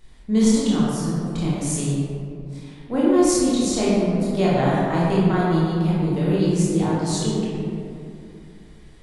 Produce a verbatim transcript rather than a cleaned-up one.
Mister Johnson of Tennessee. When my speech is taken together, I think my meaning can be very easily understood.